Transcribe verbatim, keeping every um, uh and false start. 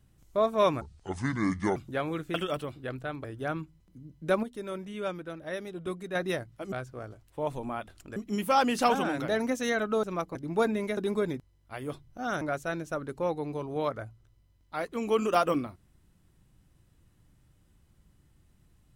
Fofoma. Afine jam. Jam wuri fi. Ato. Jam tamba jam. Damu ci non diwa mi don ayami do doggida dia. Bas wala. Fofo maada. Mi faami sawto mon ka. Der ngese yero do sama ko. Di bonni ngese di ngoni. Ayo. Ah nga sane sabde ko go ngol woda. Ay dum gonduda don na.